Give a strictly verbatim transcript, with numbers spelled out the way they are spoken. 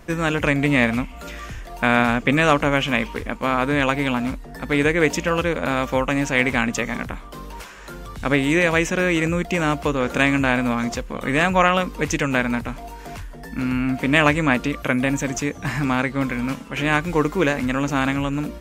ഇത് നല്ല ട്രെൻഡിങ് ആയിരുന്നു. പിന്നെ അത് ഔട്ട് ഓഫ് ഫാഷൻ ആയിപ്പോയി. അപ്പോൾ അത് ഇളക്കി കളഞ്ഞു. അപ്പോൾ ഇതൊക്കെ വെച്ചിട്ടുള്ളൊരു ഫോട്ടോ ഞാൻ സൈഡിൽ കാണിച്ചേക്കാം കേട്ടോ. അപ്പോൾ ഈ വൈസർ ഇരുന്നൂറ്റി നാൽപ്പതോ എത്രയും കണ്ടായിരുന്നു വാങ്ങിച്ചപ്പോൾ. ഇത് ഞാൻ കുറേ ആൾ വെച്ചിട്ടുണ്ടായിരുന്നു കേട്ടോ. പിന്നെ ഇളക്കി മാറ്റി, ട്രെൻഡ് അനുസരിച്ച് മാറിക്കൊണ്ടിരുന്നു. പക്ഷേ ഞാൻ ആർക്കും കൊടുക്കൂല, ഇങ്ങനെയുള്ള സാധനങ്ങളൊന്നും